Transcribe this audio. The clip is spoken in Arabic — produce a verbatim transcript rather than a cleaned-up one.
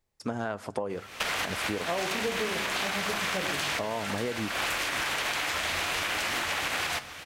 اسمها فطاير يعني فطيرة. اه وفي برضه حاجه ممكن تفرش. اه ما هي دي.